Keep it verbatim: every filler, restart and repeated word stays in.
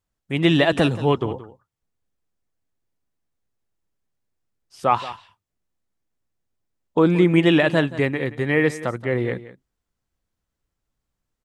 مين اللي قتل هودور؟ صح. قول لي مين اللي قتل دين... دينيريس تارجيريان؟